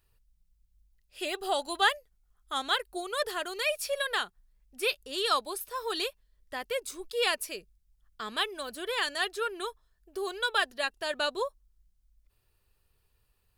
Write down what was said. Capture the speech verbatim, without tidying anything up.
হে ভগবান! আমার কোনও ধারণাই ছিল না যে এই অবস্থা হলে তাতে ঝুঁকি আছে। আমার নজরে আনার জন্য ধন্যবাদ ডাক্তারবাবু।